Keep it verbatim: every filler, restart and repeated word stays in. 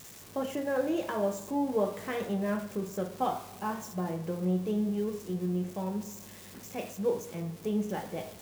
fortunately our school were kind enough to support us by donating used uniforms textbooks and things like that